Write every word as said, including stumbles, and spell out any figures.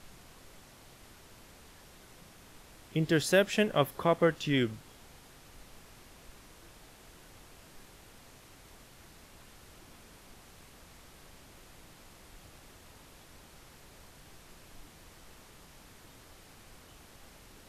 Interception of copper tube.